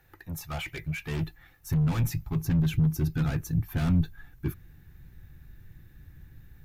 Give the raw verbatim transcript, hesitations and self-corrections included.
ins Waschbecken stellt, sind neunzig Prozent des Schmutzes bereits entfernt, bevor